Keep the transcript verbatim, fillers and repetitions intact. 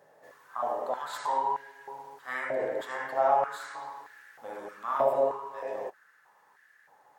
our gospel and the Gentiles, may we marvel at your